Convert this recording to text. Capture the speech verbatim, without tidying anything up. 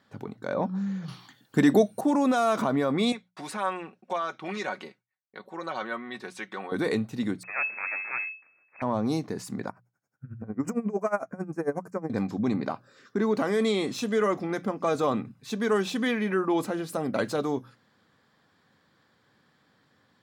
보니까요. 음. 그리고 코로나 감염이 부상과 동일하게 코로나 감염이 됐을 경우에도 엔트리 교체 상황이 됐습니다. 이 정도가 현재 확정이 된 부분입니다. 그리고 당연히 십일월 국내 평가전 십일월 십일일로 사실상 날짜도